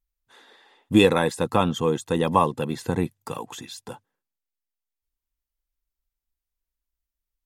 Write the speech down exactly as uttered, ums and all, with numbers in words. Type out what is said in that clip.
vieraista kansoista ja valtavista rikkauksista.